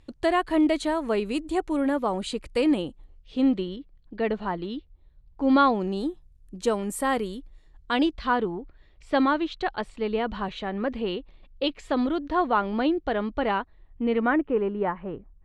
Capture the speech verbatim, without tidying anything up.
उत्तराखंडच्या वैविध्यपूर्ण वांशिकतेने हिंदी, गढवाली, कुमाऊनी, जौनसारी आणि थारू समाविष्ट असलेल्या भाषांमध्ये एक समृद्ध वाङ्मयीन परंपरा निर्माण केलेली आहे.